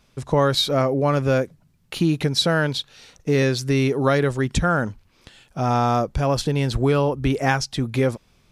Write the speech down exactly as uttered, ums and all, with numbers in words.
Of course, uh, one of the key concerns is the right of return. Uh, Palestinians will be asked to give